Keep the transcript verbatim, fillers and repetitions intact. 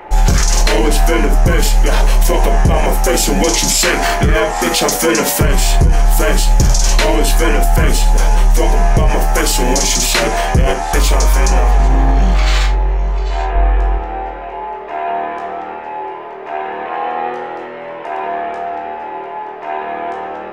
Always feeling bitch, yeah. Fuck up on my face and what you say. Yeah, bitch, I'm feeling face, face. Always feeling face, yeah. Fuck up on my face and what you say. Yeah, bitch, I'm feeling.